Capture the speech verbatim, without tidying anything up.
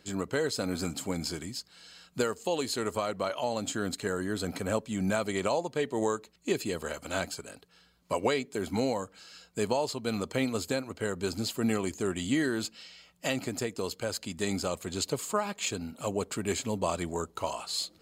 repair centers in the Twin Cities. They're fully certified by all insurance carriers and can help you navigate all the paperwork if you ever have an accident. But wait, there's more. They've also been in the paintless dent repair business for nearly thirty years and can take those pesky dings out for just a fraction of what traditional bodywork costs.